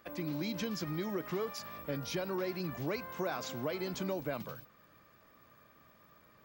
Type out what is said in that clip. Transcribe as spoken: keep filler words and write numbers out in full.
Attracting legions of new recruits and generating great press right into November.